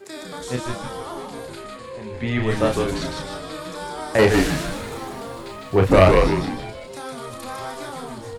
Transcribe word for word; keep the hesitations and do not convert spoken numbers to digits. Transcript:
and be with us. With us.